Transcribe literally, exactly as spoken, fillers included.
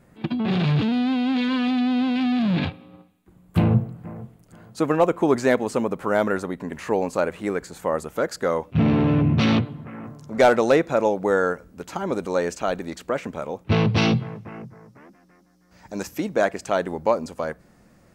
So for another cool example of some of the parameters that we can control inside of Helix as far as effects go, we've got a delay pedal where the time of the delay is tied to the expression pedal, and the feedback is tied to a button. So if I